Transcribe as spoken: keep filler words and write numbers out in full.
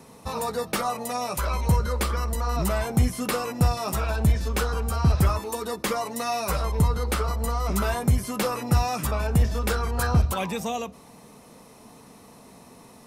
लो जो करना कर लो जो करना, मैं नहीं सुधरना मैं नहीं सुधरना, कर लो जो करना कर लो जो करना, मैं नहीं सुधरना मैं नहीं सुधरना। पाँच साल